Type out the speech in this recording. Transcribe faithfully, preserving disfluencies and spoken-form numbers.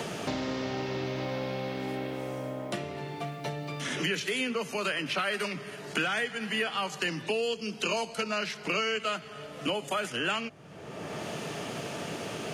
Wir stehen doch vor der Entscheidung, bleiben wir auf dem Boden trockener, spröder, notfalls lang